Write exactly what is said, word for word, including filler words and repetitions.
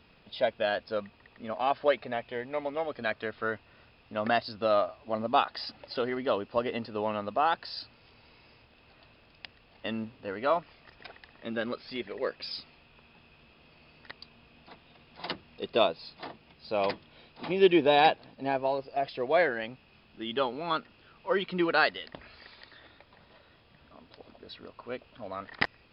check that. It's a you know off-white connector, normal normal connector for you know matches the one on the box. So here we go. We plug it into the one on the box, and there we go. And then let's see if it works. It does. So you can either do that and have all this extra wiring that you don't want, or you can do what I did. I'll plug this real quick. Hold on.